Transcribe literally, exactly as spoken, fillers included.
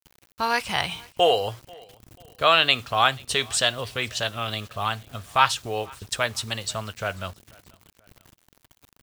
Oh, okay. Or go on an incline, two percent or three percent on an incline, and fast walk for twenty minutes on the treadmill.